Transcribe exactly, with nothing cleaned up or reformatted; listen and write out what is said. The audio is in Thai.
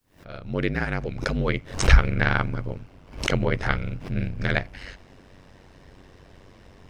โมเดอร์นานะผมขโมยถังน้ำครับผมขโมยถังนั่นแหละ